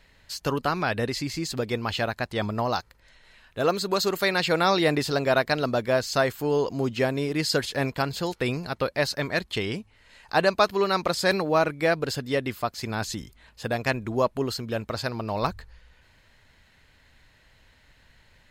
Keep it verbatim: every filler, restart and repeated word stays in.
terutama dari sisi sebagian masyarakat yang menolak. Dalam sebuah survei nasional yang diselenggarakan lembaga Saiful Mujani Research and Consulting atau S M R C, ada empat puluh enam persen warga bersedia divaksinasi, sedangkan dua puluh sembilan persen menolak.